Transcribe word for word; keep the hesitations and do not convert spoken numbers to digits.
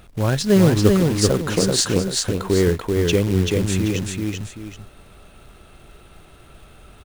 Why do they always look at me so closely? I queried, genuine fusion.